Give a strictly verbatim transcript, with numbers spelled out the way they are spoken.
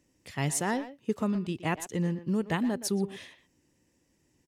Kreissaal, hier kommen die ÄrztInnen nur dann dazu,